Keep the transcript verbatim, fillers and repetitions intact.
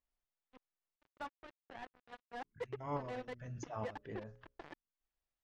No, impensabile.